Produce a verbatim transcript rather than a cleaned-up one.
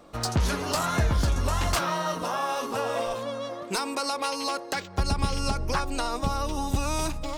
Желаю, желала, нам была мало, так поломала главного, увы.